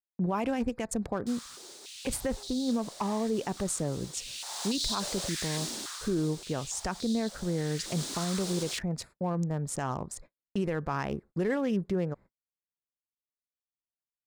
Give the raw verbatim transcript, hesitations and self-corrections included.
Why do I think that's important? It's the theme of all the episodes. We talk to people who feel stuck in their careers and find a way to transform themselves, either by literally doing